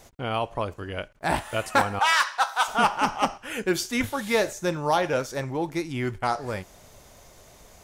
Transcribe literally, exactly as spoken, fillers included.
Yeah, I'll probably forget. That's why not. If Steve forgets, then write us and we'll get you that link.